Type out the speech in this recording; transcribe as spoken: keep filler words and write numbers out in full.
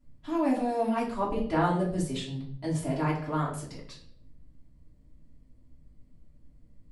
However, I copied down the position and said I'd glance at it.